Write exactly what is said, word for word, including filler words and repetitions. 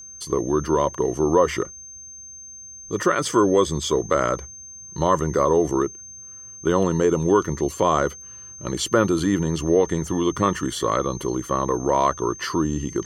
that were dropped over Russia. The transfer wasn't so bad. Marvin got over it. They only made him work until five, and he spent his evenings walking through the countryside until he found a rock or a tree he could